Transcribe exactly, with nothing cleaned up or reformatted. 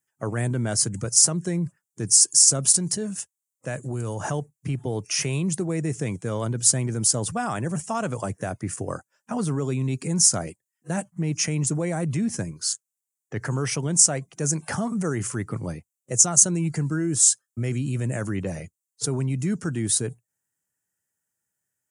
a random message, but something that's substantive that will help people change the way they think. They'll end up saying to themselves, wow, I never thought of it like that before. That was a really unique insight. That may change the way I do things. The commercial insight doesn't come very frequently. It's not something you can produce maybe even every day. So when you do produce it,